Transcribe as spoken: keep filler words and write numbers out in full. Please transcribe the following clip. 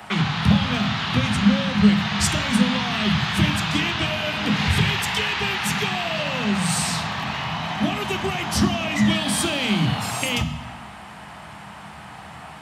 Ponga beats Warbrick, stays alive. Fitzgibbon! Fitzgibbon scores! One of the great tries we'll see in